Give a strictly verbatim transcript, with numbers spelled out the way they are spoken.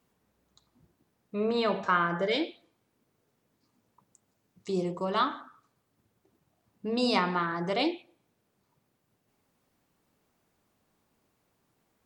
mio padre, virgola, mia madre,